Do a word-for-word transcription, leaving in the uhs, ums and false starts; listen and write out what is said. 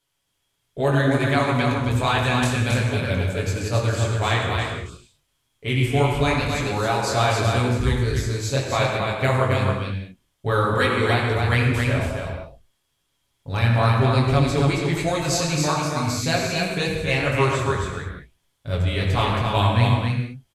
Ordering the government to provide them some medical benefits as other survivors. eighty-four plaintiffs who were outside of zone previously set by the government where a radioactive rain fell. The landmark ruling comes a week before the city marks the seventy-fifth anniversary of the atomic bombing,